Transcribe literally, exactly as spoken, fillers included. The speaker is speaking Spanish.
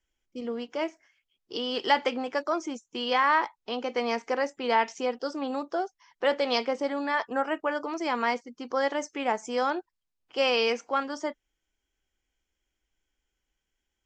si lo ubiques. Y la técnica consistía en que tenías que respirar ciertos minutos, pero tenía que ser una, no recuerdo cómo se llama este tipo de respiración, que es cuando se